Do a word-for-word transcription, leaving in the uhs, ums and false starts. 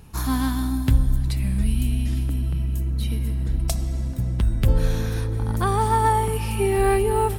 I hear your